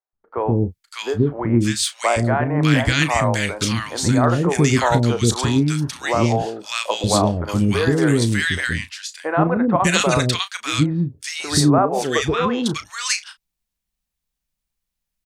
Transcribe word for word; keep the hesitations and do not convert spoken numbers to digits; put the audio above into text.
Cool. This week, this week by a guy named Ben Carlson, and the article is called The Three Levels of Wealth. And it's very, very, very interesting. And I'm going to talk and about, talk about these three levels, three but levels, really, but really